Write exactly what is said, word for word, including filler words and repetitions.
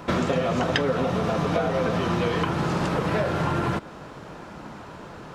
I'm not clear.